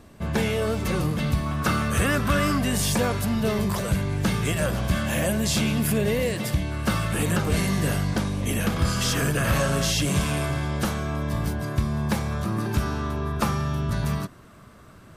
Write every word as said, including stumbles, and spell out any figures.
En het brengt de stad ten donkere in een helle schien verleerd. En het brengt in een schöne helle schien.